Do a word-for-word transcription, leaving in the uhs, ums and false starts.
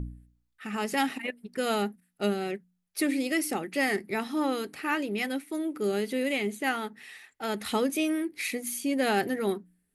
还好像还有一个呃，就是一个小镇，然后它里面的风格就有点像呃淘金时期的那种